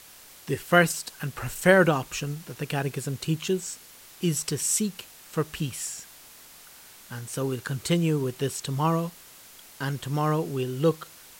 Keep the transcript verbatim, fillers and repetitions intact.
The first and preferred option that the Catechism teaches is to seek for peace. And so we'll continue with this tomorrow, and tomorrow we'll look